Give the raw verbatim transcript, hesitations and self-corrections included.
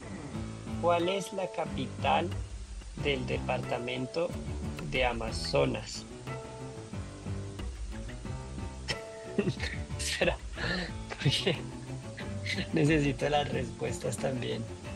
¿Cuál es la capital del departamento de Amazonas? Espera, porque necesito las respuestas también.